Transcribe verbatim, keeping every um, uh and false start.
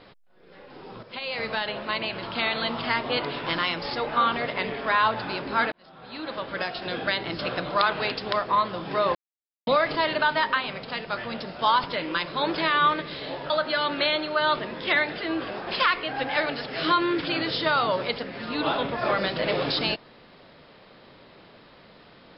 Hey everybody, my name is Karen Lynn Cackett, and I am so honored and proud to be a part of this beautiful production of Rent and take the Broadway tour on the road. More excited about that, I am excited about going to Boston, my hometown. All of y'all Manuels and Carringtons and Cacketts and everyone, just come see the show. It's a beautiful performance and it will change